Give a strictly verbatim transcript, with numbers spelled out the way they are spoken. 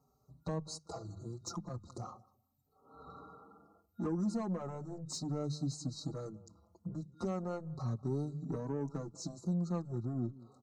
밥 스타일의 초밥이다. 여기서 말하는 지라시스시란 밑간한 밥에 여러 가지 생선회를